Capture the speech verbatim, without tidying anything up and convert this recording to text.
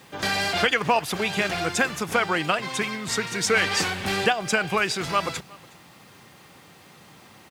King of the Pops weekending the tenth of February nineteen sixty-six. Down ten places, number twelve.